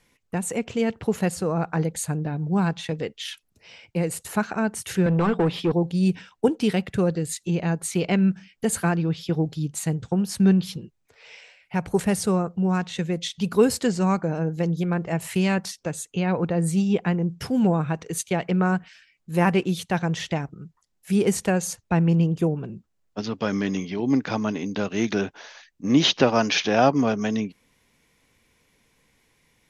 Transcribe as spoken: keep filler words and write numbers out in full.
Das erklärt Professor Alexander Muhacevic. Er ist Facharzt für Neurochirurgie und Direktor des E R C M, des Radiochirurgiezentrums München. Herr Professor Muhacevic, die größte Sorge, wenn jemand erfährt, dass er oder sie einen Tumor hat, ist ja immer, werde ich daran sterben? Wie ist das bei Meningiomen? Also bei Meningiomen kann man in der Regel nicht daran sterben, weil Meningiomen